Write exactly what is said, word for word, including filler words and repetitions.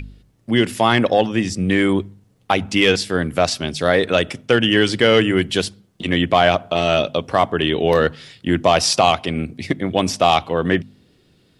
we would find all of these new ideas for investments, right? Like thirty years ago, you would just, you know, you'd buy a, a property, or you would buy stock in, in one stock, or maybe